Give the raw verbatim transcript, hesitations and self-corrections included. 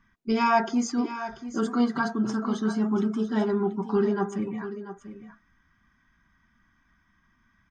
Beakizu, Eusko Ikaskuntzako soziopolitika eremuko koordinatzailea.